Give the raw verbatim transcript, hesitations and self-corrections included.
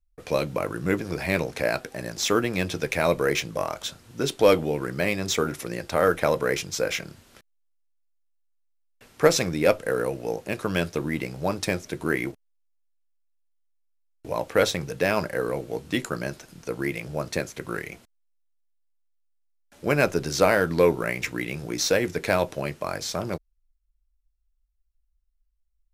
plug by removing the handle cap and inserting into the calibration box. This plug will remain inserted for the entire calibration session. Pressing the up arrow will increment the reading one-tenth degree, while pressing the down arrow will decrement the reading one-tenth degree. When at the desired low range reading, we save the cal point by simultaneously